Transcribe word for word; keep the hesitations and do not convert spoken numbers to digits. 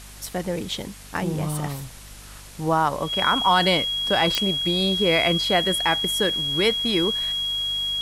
Federation, I E S F. Wow. wow. Okay, I'm honored to actually be here and share this episode with you.